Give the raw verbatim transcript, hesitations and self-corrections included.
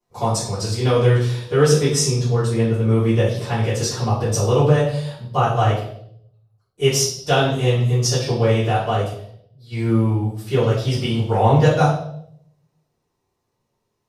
consequences. You know, there there is a big scene towards the end of the movie that he kind of gets his comeuppance a little bit, but like it's done in in such a way that like you feel like he's being wronged at that